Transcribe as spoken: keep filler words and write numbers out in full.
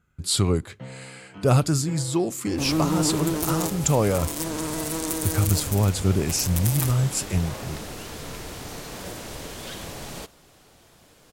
zurück. Da hatte sie so viel Spaß und Abenteuer. Mir kam es vor, als würde es niemals enden.